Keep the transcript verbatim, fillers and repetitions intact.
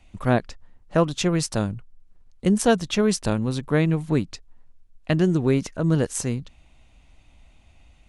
cracked, held a cherry stone. Inside the cherry stone was a grain of wheat, and in the wheat a millet seed.